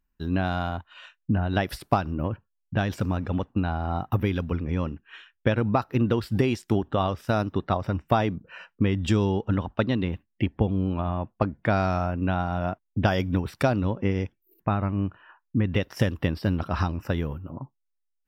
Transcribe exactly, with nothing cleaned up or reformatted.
na na lifespan, no, dahil sa mga gamot na available ngayon. Pero back in those days, two thousand, two thousand five, medyo ano ka pa niyan eh, tipong uh, pagka na-diagnose ka, no, eh parang may death sentence na nakahang sa'yo, no.